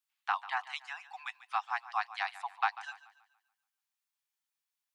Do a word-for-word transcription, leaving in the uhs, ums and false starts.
tạo ra thế giới của mình và hoàn toàn giải phóng bản thân.